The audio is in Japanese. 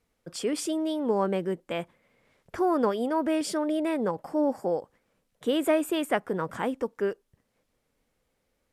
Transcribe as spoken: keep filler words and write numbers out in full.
中心任務をめぐって、党のイノベーション理念の広報、経済政策の改革、